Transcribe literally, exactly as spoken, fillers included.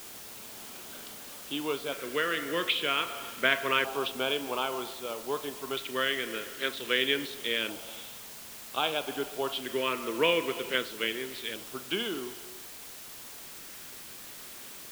He was at the Waring workshop back when I first met him, when I was uh, working for Mister Waring and the Pennsylvanians, and I had the good fortune to go on the road with the Pennsylvanians, and Purdue